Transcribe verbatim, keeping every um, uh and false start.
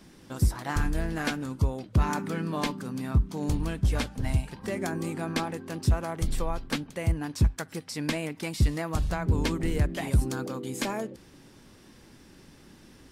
사랑을 나누고 밥을 먹으며 꿈을 꼈네. 그때가 네가 말했던 차라리 좋았던 때. 난 착각했지 매일 갱신해왔다고 우리야. 기억나 거기 살